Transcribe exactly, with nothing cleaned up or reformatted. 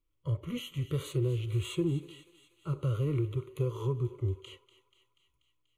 En plus du personnage de Sonic, apparaît le Docteur Robotnik.